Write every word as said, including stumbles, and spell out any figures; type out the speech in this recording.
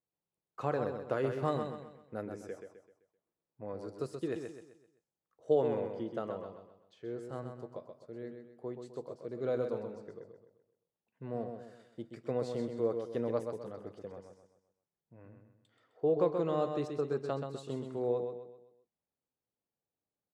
彼の大ファンなんですよ。もうずっと好きです。ホームを聞いたのは中さんとかそれ高いちとかそれぐらいだと思うんですけど、もう一曲も新譜は聞き逃すことなく来てます。うん、邦楽のアーティストでちゃんと新譜を